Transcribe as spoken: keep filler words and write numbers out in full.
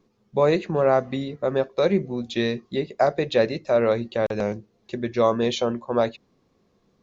با یک مربی و مقداری بودجه یک اپ جدید طراحی کردند که به جامعهشان کمک می‌کند.